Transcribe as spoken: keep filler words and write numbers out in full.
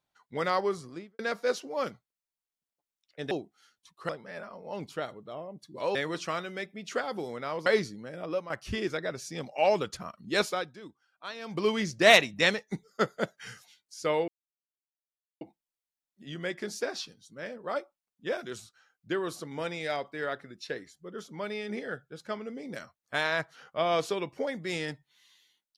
when I was leaving F S one. And they, oh, like, man, I don't want to travel, dog. I'm too old. They were trying to make me travel, and I was crazy, man. I love my kids. I got to see them all the time. Yes, I do. I am Bluey's daddy, damn it. So you make concessions, man, right? Yeah, there's there was some money out there I could have chased, but there's some money in here that's coming to me now. Uh, uh, so the point being,